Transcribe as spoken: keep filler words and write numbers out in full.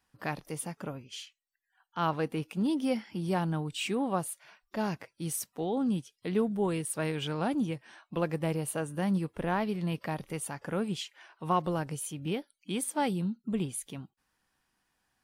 Карты сокровищ. А в этой книге я научу вас, как исполнить любое свое желание благодаря созданию правильной карты сокровищ во благо себе и своим близким.